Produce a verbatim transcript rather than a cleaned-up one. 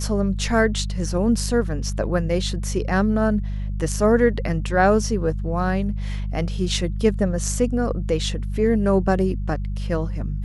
Absalom charged his own servants that when they should see Amnon disordered and drowsy with wine, and he should give them a signal, they should fear nobody but kill him.